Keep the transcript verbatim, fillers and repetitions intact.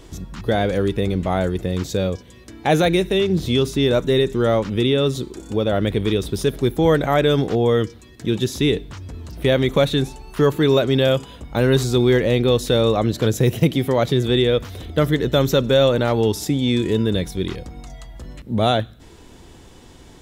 grab everything and buy everything. So as I get things, you'll see it updated throughout videos, whether I make a video specifically for an item or you'll just see it. If you have any questions, feel free to let me know. I know this is a weird angle, so I'm just gonna say thank you for watching this video. Don't forget to thumbs up bell, and I will see you in the next video. Bye.